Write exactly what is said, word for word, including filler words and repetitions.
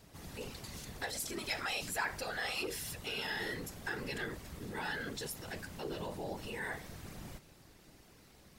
I'm just going to get my X-Acto knife and I'm going to run just like a little hole here.